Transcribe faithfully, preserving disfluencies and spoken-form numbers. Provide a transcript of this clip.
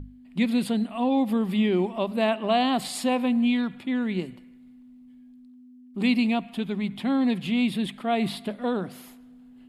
gives us an overview of that last seven-year period leading up to the return of Jesus Christ to earth